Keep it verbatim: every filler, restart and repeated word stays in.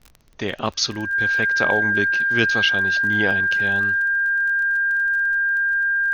Der absolut perfekte Augenblick wird wahrscheinlich nie einkehren.